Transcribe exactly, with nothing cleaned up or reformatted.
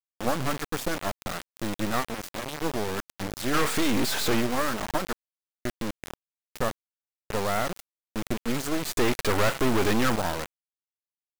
one hundred percent uptime, so you do not miss any rewards, and zero fees, so you earn one hundred percent from the labs. You can easily stake directly within your wallet.